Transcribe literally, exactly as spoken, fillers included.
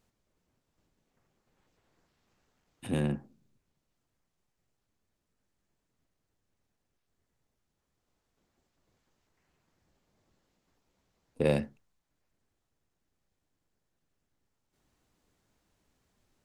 嗯对，